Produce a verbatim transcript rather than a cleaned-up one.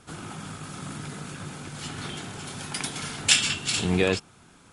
And guys,